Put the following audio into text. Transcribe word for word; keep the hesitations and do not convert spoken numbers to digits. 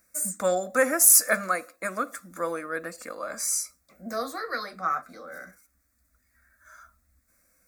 bulbous, and, like, it looked really ridiculous. Those were really popular.